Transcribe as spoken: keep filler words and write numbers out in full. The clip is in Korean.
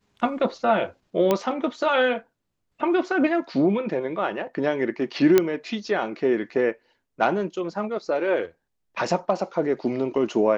삼겹살. 어, 삼겹살, 삼겹살 그냥 구우면 되는 거 아니야? 그냥 이렇게 기름에 튀지 않게 이렇게 나는 좀 삼겹살을 바삭바삭하게 굽는 걸 좋아해.